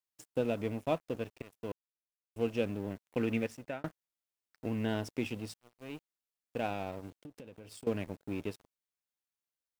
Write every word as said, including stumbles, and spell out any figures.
l'abbiamo fatto perché sto svolgendo con, con l'università una specie di survey tra tutte le persone con cui riesco